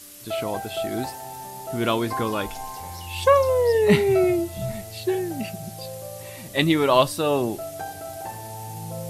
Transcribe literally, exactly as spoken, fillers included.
to show all the shoes, he would always go like, sheesh, sheesh. And he would also